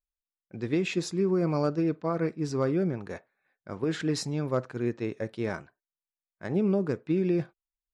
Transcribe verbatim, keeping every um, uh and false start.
Две счастливые молодые пары из Вайоминга вышли с ним в открытый океан. Они много пили,